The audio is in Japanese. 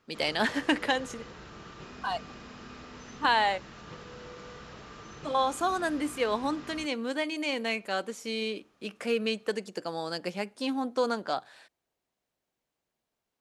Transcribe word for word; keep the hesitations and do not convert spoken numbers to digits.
みたいな感じで。はい。はい。そう、そうなんですよ。本当にね、無駄にね、なんか私、いっかいめ行った時とかも、なんかひゃっ均本当なんか